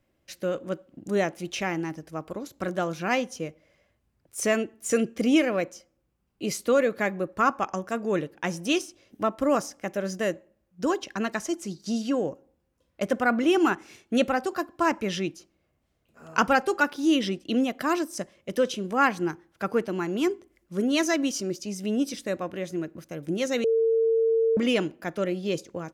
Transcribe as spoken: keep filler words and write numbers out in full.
что вот вы, отвечая на этот вопрос, продолжаете цен- центрировать историю как бы папа алкоголик. А здесь вопрос, который задает дочь, она касается ее. Это проблема не про то, как папе жить, а про то, как ей жить. И мне кажется, это очень важно в какой-то момент, вне зависимости, извините, что я по-прежнему это повторяю, вне зависимости от проблем, которые есть у отца,